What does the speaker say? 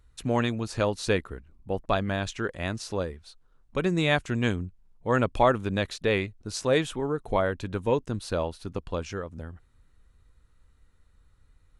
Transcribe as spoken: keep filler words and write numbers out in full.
This morning was held sacred, both by master and slaves. But in the afternoon, or in a part of the next day, the slaves were required to devote themselves to the pleasure of their